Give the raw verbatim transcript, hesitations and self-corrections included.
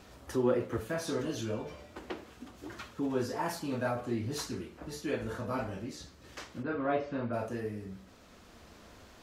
to a professor in Israel who was asking about the history, history of the Chabad Rebbe's. And then writes to him about the